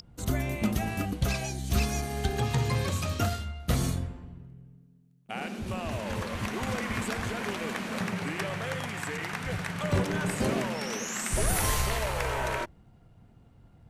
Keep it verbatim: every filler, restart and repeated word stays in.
And now, ladies and gentlemen, the amazing Ernesto.